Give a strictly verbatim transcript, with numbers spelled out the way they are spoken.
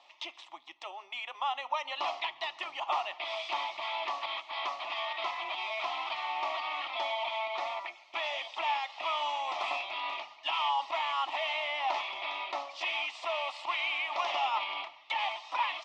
Chicks where you don't need money when you look like that, do you, honey? Big black boots, long brown hair. She's so sweet with a get back.